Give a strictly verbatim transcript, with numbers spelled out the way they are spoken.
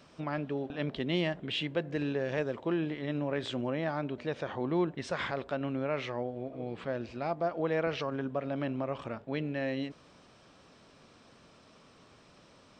ما عنده الإمكانية باش يبدل هذا الكل، لأنه رئيس الجمهورية عنده ثلاثة حلول: يصحح القانون ويرجعوا فعل اللعبة، ولا يرجعوا للبرلمان مرة أخرى وين